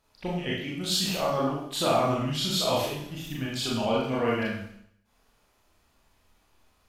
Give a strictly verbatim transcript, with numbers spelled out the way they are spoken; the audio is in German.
Zum Ergebnis sich analog zur Analysis auf endlichdimensionalen Räumen.